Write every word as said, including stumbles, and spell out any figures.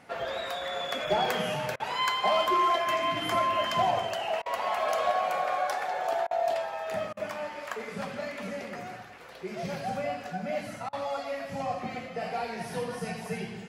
Guys, are you ready to fight the top? It's amazing. He just went Miss Hawaii Twerking. The guy is so sexy.